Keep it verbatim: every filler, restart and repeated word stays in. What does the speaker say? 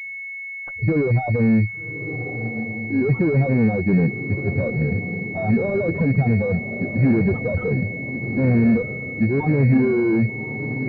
So you're having, let's say you're having an argument with your partner, um, or like some kind of a heated discussion, and one of you